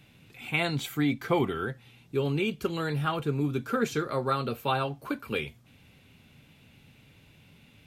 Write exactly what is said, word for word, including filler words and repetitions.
hands-free coder, you'll need to learn how to move the cursor around a file quickly.